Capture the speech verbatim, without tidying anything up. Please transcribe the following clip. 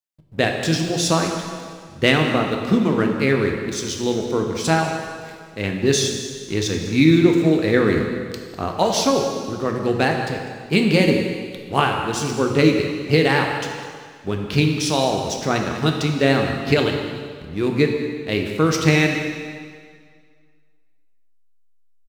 baptismal site down by the Coumarin area. This is a little further south, and this is a beautiful area. Uh, also, we're going to go back to En-Gedi. Wow, this is where David hid out when King Saul was trying to hunt him down and kill him. You'll get a first-hand